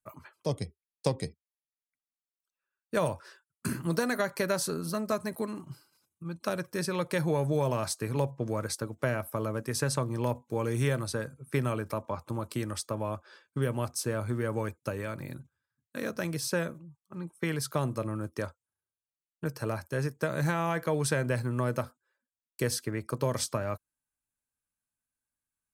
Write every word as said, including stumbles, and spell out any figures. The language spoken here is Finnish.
Toki, toki. Joo, mutta ennen kaikkea tässä sanotaan, että niin kun me taidettiin silloin kehua vuolaasti loppuvuodesta, kun P F L veti sesongin loppu. Oli hieno se finaalitapahtuma, kiinnostavaa, hyviä matseja, hyviä voittajia. Niin ja jotenkin se on niin fiilis kantanut nyt ja nyt he lähtee sitten, he on aika usein tehnyt noita keskiviikko-torstajaa.